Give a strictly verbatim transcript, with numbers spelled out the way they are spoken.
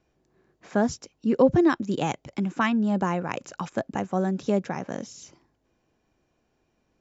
First, you open up the app and find nearby rides offered by volunteer drivers.